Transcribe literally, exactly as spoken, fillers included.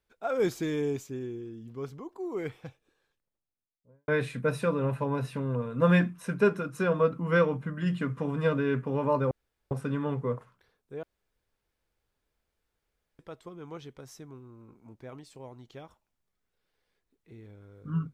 Ah ouais, c'est, c'est, il bosse beaucoup, ouais. Ouais, je suis pas sûr de l'information. euh. Non, mais c'est peut-être, tu sais, en mode ouvert au public pour venir des, pour avoir des renseignements, quoi. D'ailleurs, je sais pas toi, mais moi j'ai passé mon, mon permis sur Ornicar et, euh, Hmm.